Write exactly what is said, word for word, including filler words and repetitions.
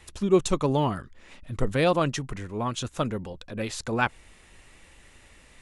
Pluto took alarm and prevailed on Jupiter to launch a thunderbolt at Aesculapius.